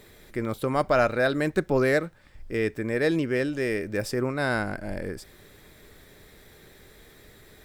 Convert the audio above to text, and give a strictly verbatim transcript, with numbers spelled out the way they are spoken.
que nos toma para realmente poder eh, tener el nivel de, de hacer una... Eh,